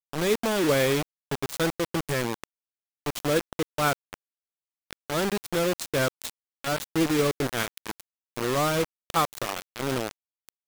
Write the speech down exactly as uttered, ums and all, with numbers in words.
I made my way to the central companion, which led to the platform, climbed its metal steps, passed through the open hatches, and arrived topside on the north.